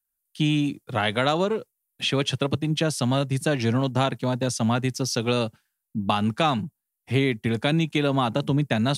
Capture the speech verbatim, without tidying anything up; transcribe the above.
की रायगडावर शिवछत्रपतींच्या समाधीचा जीर्णोद्धार किंवा त्या समाधीचं सगळं बांधकाम हे टिळकांनी केलं, मग आता तुम्ही त्यांना